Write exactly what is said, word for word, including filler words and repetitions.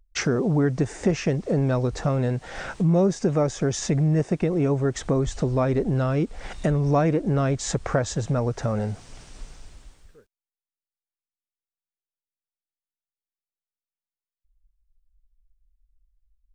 We're deficient in melatonin. Most of us are significantly overexposed to light at night, and light at night suppresses melatonin.